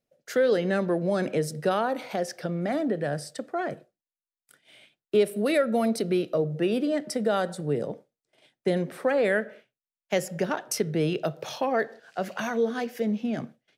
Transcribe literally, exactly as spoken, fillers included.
truly, number one, is God has commanded us to pray. If we are going to be obedient to God's will, then prayer has got to be a part of our life in Him.